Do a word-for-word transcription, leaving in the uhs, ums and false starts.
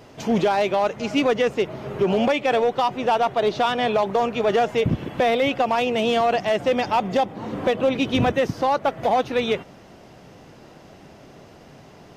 छू जाएगा और इसी वजह से जो मुंबई कर है वो काफ़ी ज़्यादा परेशान है। लॉकडाउन की वजह से पहले ही कमाई नहीं है और ऐसे में अब जब पेट्रोल की कीमतें सौ तक पहुंच रही है